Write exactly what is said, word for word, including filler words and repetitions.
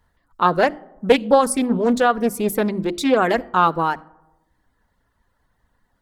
அவர் big பாஸின் மூன்றாவது சீசனின் வெற்றியாளர் ஆவார்.